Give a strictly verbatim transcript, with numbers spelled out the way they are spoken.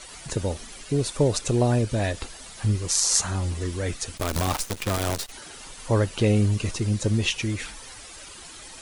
interval, he was forced to lie abed, and he was soundly rated by Master Giles for again getting into mischief.